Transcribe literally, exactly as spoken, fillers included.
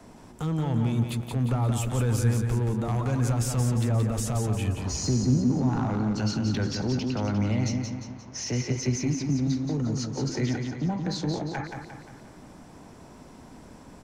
anualmente com dados, por exemplo, da Organização Mundial da Saúde? Segundo a Organização Mundial de Saúde, que é a O M S, cerca de seiscentos milhões por ano, ou seja, uma pessoa